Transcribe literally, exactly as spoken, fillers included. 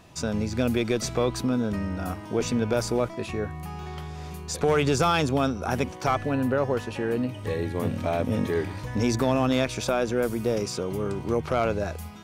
And he's going to be a good spokesman, and uh, wish him the best of luck this year. Sporty Designs won, I think, the top winning barrel horse this year, isn't he? Yeah, he's won five majorities. And he's going on the exerciser every day, so we're real proud of that.